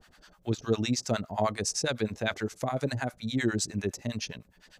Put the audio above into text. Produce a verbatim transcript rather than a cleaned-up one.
was released on August seventh after five and a half years in detention.